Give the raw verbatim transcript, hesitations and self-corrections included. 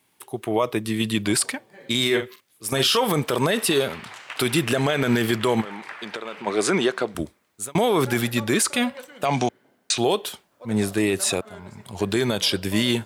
купувати ді ві ді-диски. І знайшов в інтернеті тоді для мене невідомий інтернет-магазин Якабу. Замовив ді ві ді-диски, там був слот, мені здається, там, година чи дві